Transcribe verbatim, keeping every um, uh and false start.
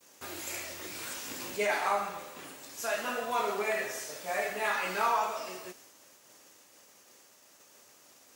Yeah, um, so number one, awareness, okay? Now, I know I've got this